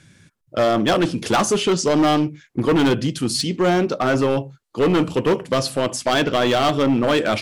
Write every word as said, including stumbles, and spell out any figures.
ähm, ja, nicht ein klassisches, sondern im Grunde eine D zwei C Brand, also im Grunde ein Produkt, was vor zwei, drei Jahren neu